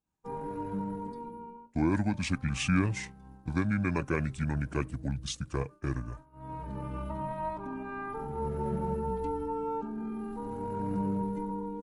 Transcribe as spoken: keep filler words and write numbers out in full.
Το έργο της Εκκλησίας δεν είναι να κάνει κοινωνικά και πολιτιστικά έργα.